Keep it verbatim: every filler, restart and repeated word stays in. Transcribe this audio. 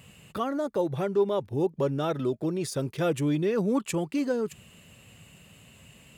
કાળના કૌભાંડોમાં ભોગ બનનાર લોકોની સંખ્યા જોઈને હું ચોંકી ગયો છું.